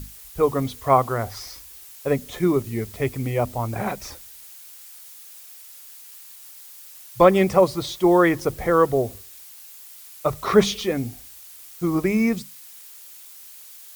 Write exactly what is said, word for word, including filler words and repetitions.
Pilgrim's Progress. I think two of you have taken me up on that. Bunyan tells the story, it's a parable of Christian who leaves